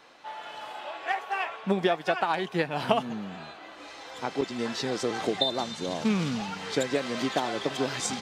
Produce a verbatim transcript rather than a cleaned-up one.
目标比较大一点了。嗯，他过去年轻的时候是火爆浪子哦。嗯，虽然现在年纪大了，动作还是。